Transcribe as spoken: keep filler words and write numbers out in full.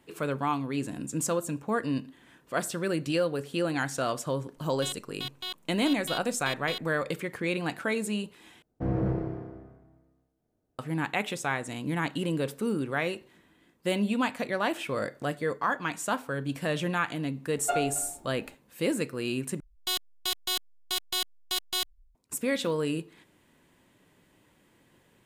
for the wrong reasons. And so it's important for us to really deal with healing ourselves hol- holistically. And then there's the other side, right? Where if you're creating like crazy, if you're not exercising, you're not eating good food, right? Then you might cut your life short. Like your art might suffer because you're not in a good space, like physically, to be spiritually.